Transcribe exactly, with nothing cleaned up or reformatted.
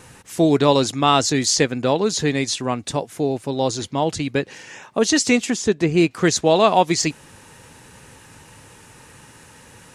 four dollars. Marzu, seven dollars. Who needs to run top four for Loz's multi? But I was just interested to hear Chris Waller, obviously